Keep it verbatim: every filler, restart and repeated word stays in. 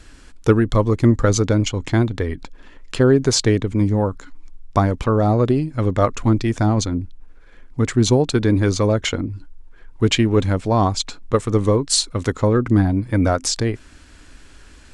The Republican presidential candidate carried the state of New York by a plurality of about twenty thousand, which resulted in his election, which he would have lost but for the votes of the colored men in that state.